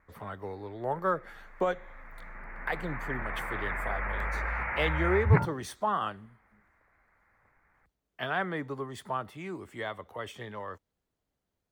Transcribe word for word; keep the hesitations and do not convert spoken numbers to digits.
when I go a little longer, but I can pretty much fit in five minutes. And you're able to respond, and I'm able to respond to you if you have a question or